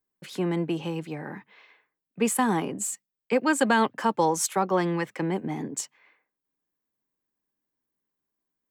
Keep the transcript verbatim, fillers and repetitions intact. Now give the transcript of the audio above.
of human behavior. Besides, it was about couples struggling with commitment.